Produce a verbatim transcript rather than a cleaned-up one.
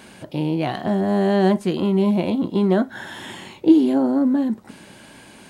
Ya, sini, no, yo, ma.